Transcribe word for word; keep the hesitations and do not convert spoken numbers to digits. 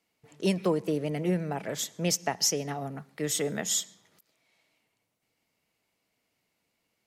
intuitiivinen ymmärrys, mistä siinä on kysymys.